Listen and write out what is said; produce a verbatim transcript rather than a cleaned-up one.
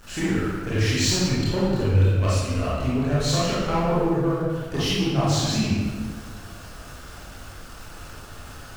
feared that if she simply told him that it must be done, he would have such a power over her that she would not succeed.